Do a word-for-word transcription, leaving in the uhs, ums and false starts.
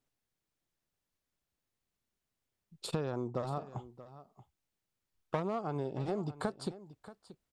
Şey yani daha bana hani hem dikkat çek